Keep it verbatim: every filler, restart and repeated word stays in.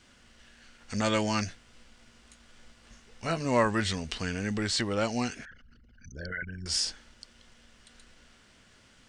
Another one. What happened to our original plane? Anybody see where that went? There it is.